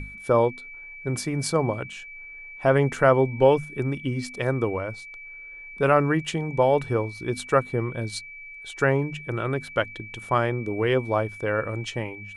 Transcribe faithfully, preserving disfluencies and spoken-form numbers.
felt, and seen so much, having traveled both in the east and the west, that on reaching Bald Hills it struck him as strange and unexpected to find the way of life there unchanged.